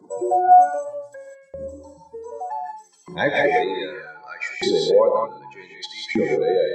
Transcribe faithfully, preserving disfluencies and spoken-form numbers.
Actually, uh, I should say more than the J J Steve show today.